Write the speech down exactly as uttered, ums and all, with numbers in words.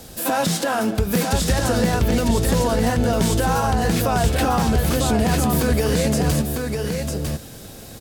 Verstand bewegte Städte, lärmende Motoren, Hände im Stahl, Entfalt kaum mit frischen Herzen für Geräte.